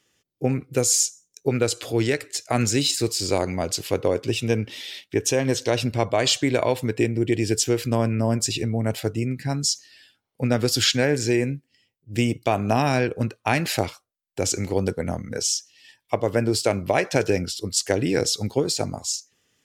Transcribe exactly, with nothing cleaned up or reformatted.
um das, um das Projekt an sich sozusagen mal zu verdeutlichen. Denn wir zählen jetzt gleich ein paar Beispiele auf, mit denen du dir diese zwölf neunundneunzig im Monat verdienen kannst. Und dann wirst du schnell sehen, wie banal und einfach das im Grunde genommen ist. Aber wenn du es dann weiterdenkst und skalierst und größer machst,